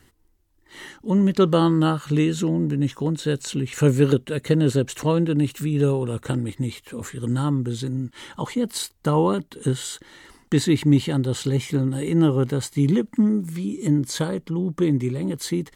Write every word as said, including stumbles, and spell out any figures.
Unmittelbar nach Lesungen bin ich grundsätzlich verwirrt, erkenne selbst Freunde nicht wieder oder kann mich nicht auf ihre Namen besinnen. Auch jetzt dauert es, bis ich mich an das Lächeln erinnere, das die Lippen wie in Zeitlupe in die Länge zieht,